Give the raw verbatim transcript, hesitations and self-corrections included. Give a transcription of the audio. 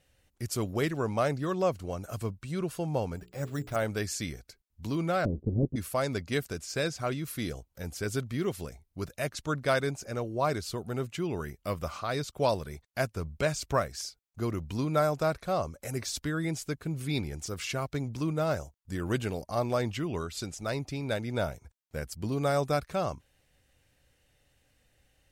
It's a way to remind your loved one of a beautiful moment every time they see it. Blue Nile can help you find the gift that says how you feel and says it beautifully, with expert guidance and a wide assortment of jewelry of the highest quality at the best price. Go to blue nile dot com and experience the convenience of shopping Blue Nile, the original online jeweler since nineteen ninety-nine. That's blue nile dot com.